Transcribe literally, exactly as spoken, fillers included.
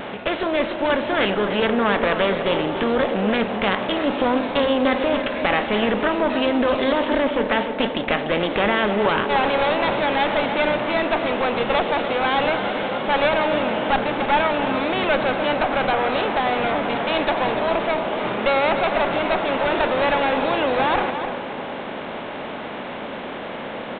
Es un esfuerzo del gobierno a través del INTUR, MEPCA, INIFON e INATEC para seguir promoviendo las recetas típicas de Nicaragua. A nivel nacional se hicieron ciento cincuenta y tres festivales, salieron, participaron mil ochocientos protagonistas en los distintos concursos, de esos trescientos cincuenta tuvieron algún lugar.